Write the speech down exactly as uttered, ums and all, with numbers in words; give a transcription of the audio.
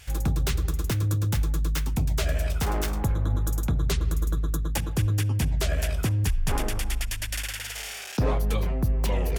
Drop the low.